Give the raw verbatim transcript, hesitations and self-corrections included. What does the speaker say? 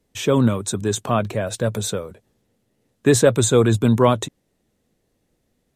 Show notes of this podcast episode. This episode has been brought to